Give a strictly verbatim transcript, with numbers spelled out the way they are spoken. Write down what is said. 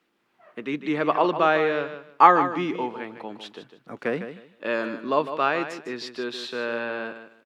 Die, die hebben allebei uh, R en B overeenkomsten. Oké. Okay. Um, Love Bite is dus uh,